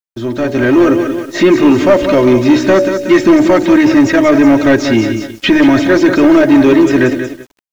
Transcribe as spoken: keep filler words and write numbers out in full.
rezultatele lor, simplul fapt că au existat este un factor esențial al democrației și demonstrează că una din dorințele